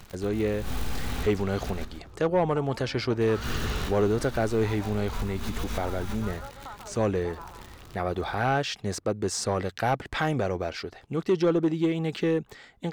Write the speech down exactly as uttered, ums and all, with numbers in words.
غذای حیوانات خونگی. طبق آمار منتشر شده واردات غذای حیوانات خونگی تو فروردین سال نود و هشت نسبت به سال قبل پنج برابر شده. نکته جالب دیگه اینه که این